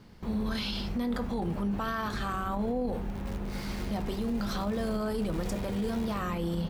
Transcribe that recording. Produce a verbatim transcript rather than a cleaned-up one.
โอ้ยนั่นก็ผมคุณป้าเขาอย่าไปยุ่งกับเขาเลยเดี๋ยวมันจะเป็นเรื่องใหญ่